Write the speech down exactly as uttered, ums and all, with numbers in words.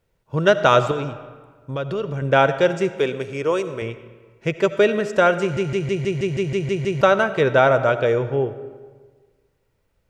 हुन ताज़ो ई मधुर भंडारकर जी film heroine में हिक फ़िल्म स्टार जी दोस्ताना किरदारु अदा कयो हो।